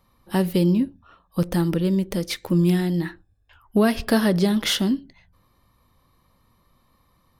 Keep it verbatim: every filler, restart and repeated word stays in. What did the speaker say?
Avenue otambure mita kikumi ana. Wahika aha junction